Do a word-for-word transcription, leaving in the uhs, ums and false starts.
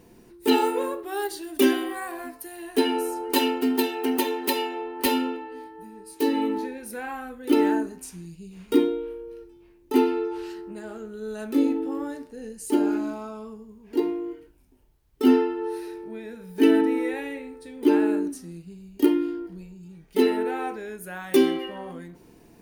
Now let me point this out with varied duality. We get our desire point.